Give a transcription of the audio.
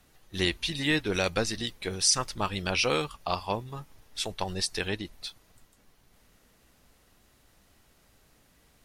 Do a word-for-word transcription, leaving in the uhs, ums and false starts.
Les piliers de la basilique Sainte-Marie-Majeure à Rome sont en estérellite.